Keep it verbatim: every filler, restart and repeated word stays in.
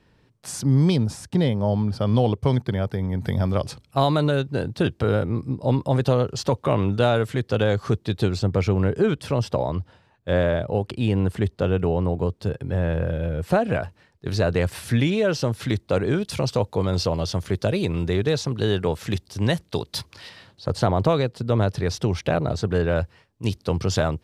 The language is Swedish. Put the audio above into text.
minskning om så här, nollpunkten är att ingenting händer alls? Ja, men typ om, om vi tar Stockholm, där flyttade sjuttio tusen personer ut från stan eh, och in flyttade då något eh, färre. Det vill säga det är fler som flyttar ut från Stockholm än sådana som flyttar in. Det är ju det som blir då flyttnettot. Så att sammantaget de här tre storstäderna så blir det nitton procent